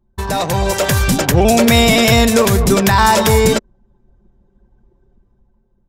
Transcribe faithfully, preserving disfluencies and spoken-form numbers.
घूमे लू दुनाली